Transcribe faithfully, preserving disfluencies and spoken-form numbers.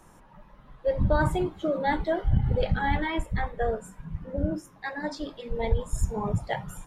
When passing through matter, they ionize and thus lose energy in many small steps.